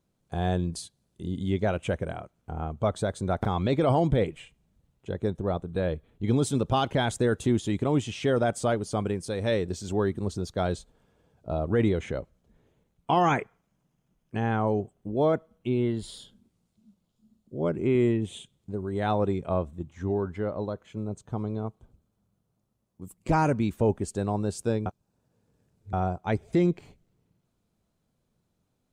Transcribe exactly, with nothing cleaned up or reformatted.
and you got to check it out. Uh, buck sexton dot com. Make it a homepage. Check in throughout the day. You can listen to the podcast there, too, so you can always just share that site with somebody and say, hey, this is where you can listen to this guy's uh, radio show. All right. Now, what is what is the reality of the Georgia election that's coming up? We've got to be focused in on this thing. Uh, I think